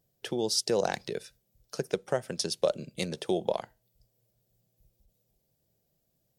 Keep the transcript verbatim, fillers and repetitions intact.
Tools still active. Click the Preferences button in the toolbar.